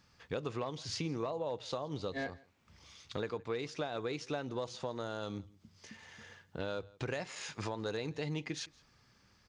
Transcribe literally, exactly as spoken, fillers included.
ja, de Vlaamse scene wel wat op samen zat. Ja. Like op Wasteland, Wasteland was van uh, uh, Pref van de Rijntechniekers.